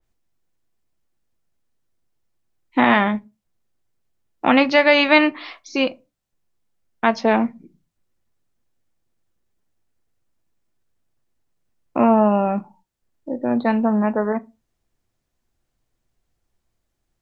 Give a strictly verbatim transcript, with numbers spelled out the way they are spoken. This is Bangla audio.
হ্যাঁ, অনেক জায়গায় ইভেন সি আচ্ছা। ও, এটা জানতাম না তবে।